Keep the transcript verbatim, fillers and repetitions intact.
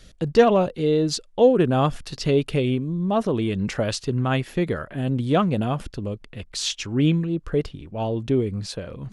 Adela is old enough to take a motherly interest in my figure and young enough to look extremely pretty while doing so.